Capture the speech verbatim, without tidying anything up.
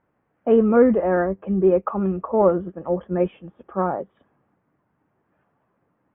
A mode error can be a common cause of an automation surprise.